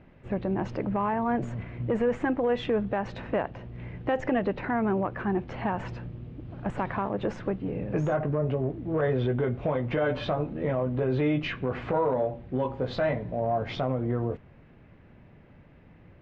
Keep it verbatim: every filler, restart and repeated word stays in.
or domestic violence? Is it a simple issue of best fit? That's going to determine what kind of test a psychologist would use. Doctor Brunzel raises a good point. Judge, some, you know, does each referral look the same, or are some of your referrals